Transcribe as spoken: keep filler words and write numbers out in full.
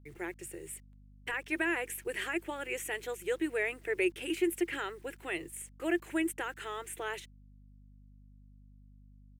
practices. Pack your bags with high-quality essentials you'll be wearing for vacations to come with Quince. Go to quince dot com slash